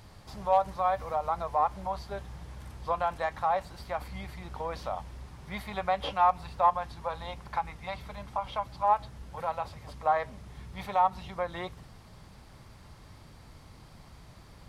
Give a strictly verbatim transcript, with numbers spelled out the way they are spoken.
worden seid oder lange warten musstet, sondern der Kreis ist ja viel, viel größer. Wie viele Menschen haben sich damals überlegt, kandidiere ich für den Fachschaftsrat oder lasse ich es bleiben? Wie viele haben sich überlegt,